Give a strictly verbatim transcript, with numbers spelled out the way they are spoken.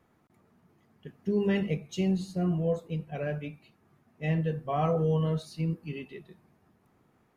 The two men exchange some words in Arabic, and the bar owner seems irritated.